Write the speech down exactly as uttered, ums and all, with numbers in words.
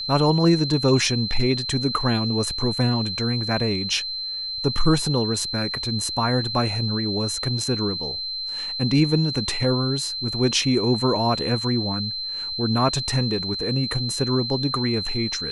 Not only the devotion paid to the crown was profound during that age, the personal respect inspired by Henry was considerable, and even the terrors with which he overawed everyone were not attended with any considerable degree of hatred.